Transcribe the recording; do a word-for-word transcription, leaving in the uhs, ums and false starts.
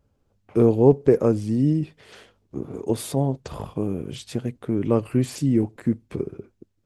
Europe et Asie. Euh, au centre, euh, je dirais que la Russie occupe euh,